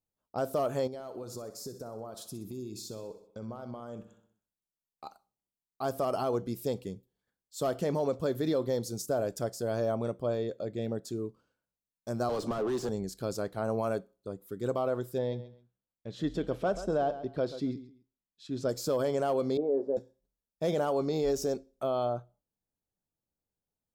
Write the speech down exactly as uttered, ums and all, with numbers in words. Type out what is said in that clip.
I thought hang out was like sit down, watch T V. So in my mind, I, I thought I would be thinking. So I came home and played video games instead. I texted her, hey, I'm going to play a game or two. And that was my reasoning, is because I kind of want to like forget about everything. And she took offense to that because she she was like, so hanging out with me isn't hanging out with me isn't uh